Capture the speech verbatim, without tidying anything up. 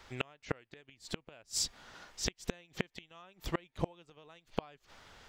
Nitro Debbie Stupas, sixteen fifty-nine, three quarters of a length by